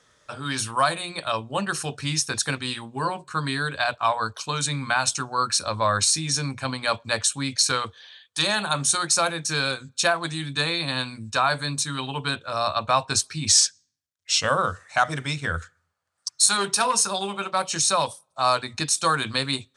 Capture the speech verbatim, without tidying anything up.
who is writing a wonderful piece that's going to be world premiered at our closing masterworks of our season coming up next week. So, Dan, I'm so excited to chat with you today and dive into a little bit uh, about this piece. Sure. Happy to be here. So tell us a little bit about yourself uh, to get started. Maybe